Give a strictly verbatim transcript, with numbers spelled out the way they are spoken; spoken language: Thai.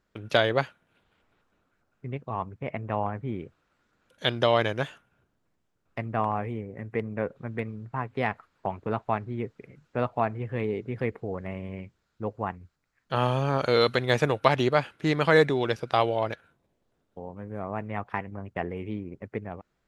สนใจปะ ที่นึกออกมีแค่ Android พี่ Android น่ะนะ Android พี่มันเป็นมันเป็นภาคแยกของตัวละครที่ตัวละครที่เคยที่เคยโผล่ในโลกวันอ่าเออเป็นไงสนุกป่ะดีป่ะพี่ไม่ค่อยได้ดูเลย Star Wars เนี่ยโอ้มันเป็นแบบว่าแนวการเมืองจัดเลยพี่มันเป็นแบบ